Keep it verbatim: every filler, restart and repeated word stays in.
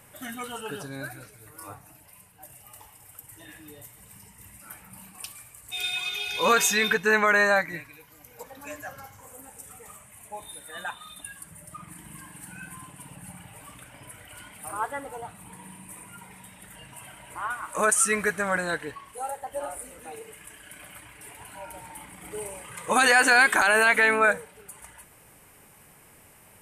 कुछ नहीं ओ सींग कितने बड़े हैं यहाँ के। ओ सींग कितने बड़े यहाँ के। ओ यार खाना जाना कहीं हुआ है।